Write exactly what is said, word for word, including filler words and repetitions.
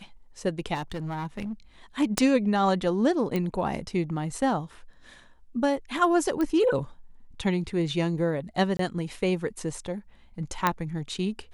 said the captain, laughing. "I do acknowledge a little inquietude myself. But how was it with you?" turning to his younger and evidently favorite sister, and tapping her cheek.